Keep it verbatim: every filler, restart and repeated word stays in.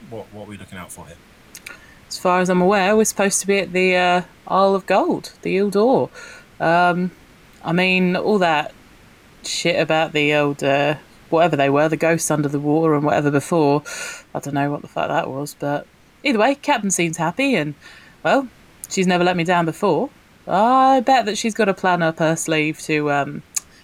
what what are we looking out for here? As far as I'm aware, we're supposed to be at the uh, Isle of Gold, the Ile d'Or. Um, I mean, all that shit about the old, uh, whatever they were, the ghosts under the water and whatever before. I don't know what the fuck that was, but either way, Captain seems happy and, well, she's never let me down before. I bet that she's got a plan up her sleeve to um,